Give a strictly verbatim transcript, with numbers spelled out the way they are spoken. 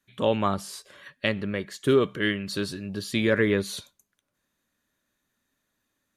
Thomas and makes two appearances in the series.